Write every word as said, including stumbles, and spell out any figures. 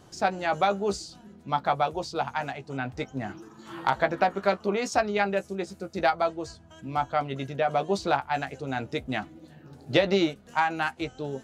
tulisannya bagus, maka baguslah anak itu nantinya. Akan tetapi kalau tulisan yang dia tulis itu tidak bagus, maka menjadi tidak baguslah anak itu nantinya. Jadi anak itu